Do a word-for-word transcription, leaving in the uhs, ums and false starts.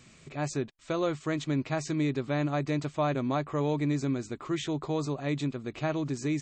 acid. Fellow Frenchman Casimir Devanne identified a microorganism as the crucial causal agent of the cattle disease